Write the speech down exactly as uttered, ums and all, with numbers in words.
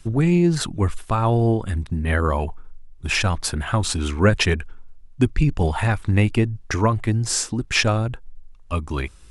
The ways were foul and narrow, the shops and houses wretched, the people half naked, drunken, slipshod, ugly.